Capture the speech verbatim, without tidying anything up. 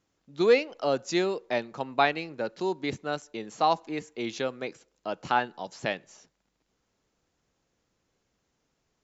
Doing a deal and combining the two business in Southeast Asia makes a ton of sense.